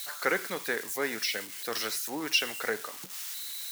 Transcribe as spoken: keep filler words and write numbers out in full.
крикнути виючим, торжествуючим криком.